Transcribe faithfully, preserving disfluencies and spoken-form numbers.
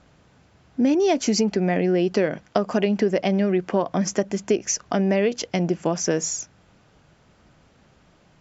Many are choosing to marry later, according to the annual report on statistics on marriage and divorces.